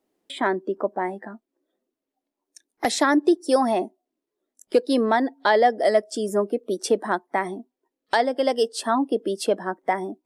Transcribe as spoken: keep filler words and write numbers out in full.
शांति को पाएगा। अशांति क्यों है? क्योंकि मन अलग अलग चीजों के पीछे भागता है, अलग अलग इच्छाओं के पीछे भागता है।